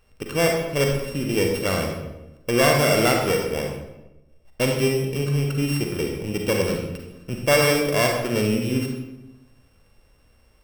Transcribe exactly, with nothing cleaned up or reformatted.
The clock had a peculiar chime, a rather elaborate one, ending inconclusively in the dominant and followed after an unusual